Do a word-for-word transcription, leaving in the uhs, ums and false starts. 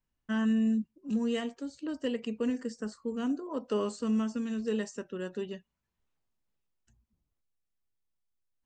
¿Están muy altos los del equipo en el que estás jugando o todos son más o menos de la estatura tuya?